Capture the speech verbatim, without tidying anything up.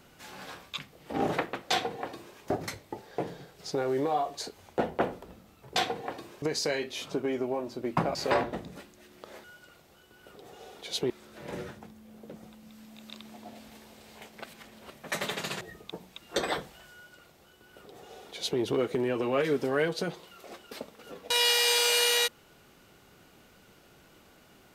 So now we marked this edge to be the one to be cut, so just me. Just means working the other way with the router.